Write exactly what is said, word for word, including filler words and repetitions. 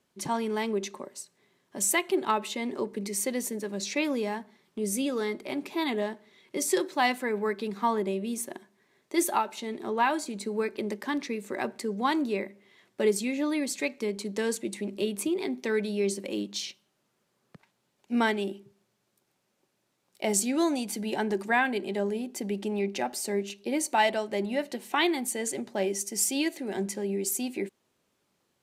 Italian language course. A second option, open to citizens of Australia, New Zealand, and Canada, is to apply for a working holiday visa. This option allows you to work in the country for up to one year, but is usually restricted to those between eighteen and thirty years of age. Money. As you will need to be on the ground in Italy to begin your job search, it is vital that you have the finances in place to see you through until you receive your